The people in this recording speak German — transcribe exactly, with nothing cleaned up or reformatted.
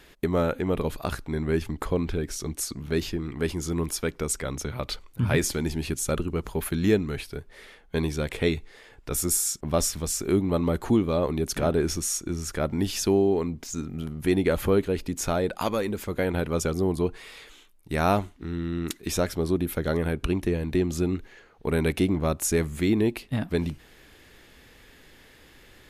immer, immer darauf achten, in welchem Kontext und welchen, welchen Sinn und Zweck das Ganze hat. Mhm. Heißt, wenn ich mich jetzt darüber profilieren möchte, wenn ich sage, hey, das ist was, was irgendwann mal cool war und jetzt gerade ist es, ist es gerade nicht so und weniger erfolgreich die Zeit, aber in der Vergangenheit war es ja so und so. Ja, ich sag's mal so, die Vergangenheit bringt dir ja in dem Sinn oder in der Gegenwart sehr wenig, ja. wenn die